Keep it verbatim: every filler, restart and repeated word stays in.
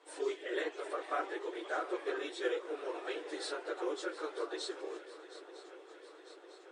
Fu eletto a far parte del comitato per erigere un monumento in Santa Croce al Cantor dei Sepolcri.